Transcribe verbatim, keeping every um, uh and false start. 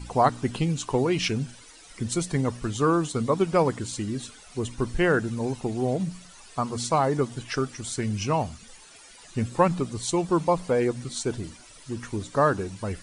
Clock the King's collation, consisting of preserves and other delicacies, was prepared in the little room on the side of the Church of Saint Jean, in front of the silver buffet of the city, which was guarded by